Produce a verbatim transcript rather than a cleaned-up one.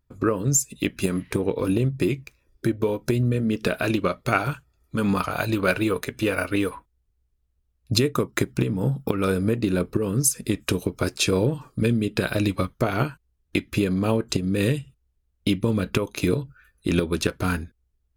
bronze i piem tuko Olympic pi bor piny me mita alip apar me mwaka alip aryo ki pyera aryo. Jacob Kiplimo oloyo medi la bronze i tuko pa co me mita alip apar i piem ma otime i boma Tokyo i lobo Japan.